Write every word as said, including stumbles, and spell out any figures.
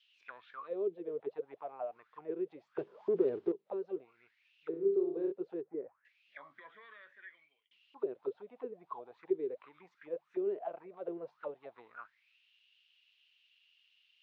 Ciao, e oggi abbiamo il piacere di parlarne con il regista Uberto Pasolini. Benvenuto Uberto su S D S. È un piacere essere con voi. Uberto, sui titoli di coda si rivela che l'ispirazione arriva da una storia vera.